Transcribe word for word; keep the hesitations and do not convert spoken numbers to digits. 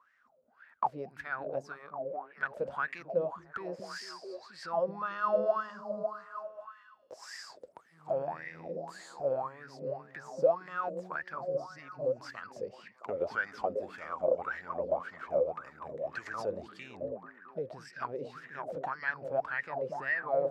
Auf jeden Fall, also mein Vertrag geht noch bis Sommer bis Sommer zweitausendsiebenundzwanzig. Ja, das wären zwanzig Jahre, aber da hängen ja noch mal fünf Jahre dran. Du willst ja nicht gehen. Nee, das, aber ich kann meinen Vertrag ja nicht selber